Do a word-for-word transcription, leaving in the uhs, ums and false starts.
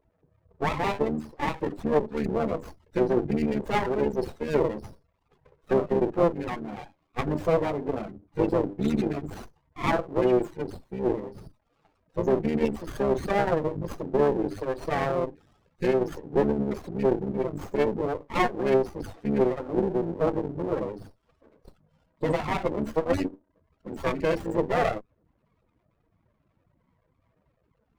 What happens after two or three minutes? Disobedience outraises fears. So can you put me on that? I'm going to say that again. Disobedience outweighs his fears. Disobedience is so sorry that Mister Bill is so sorry. His willingness to be obedient and stable outweighs his fear of losing over the doors. Does it happen instantly? In some cases it does.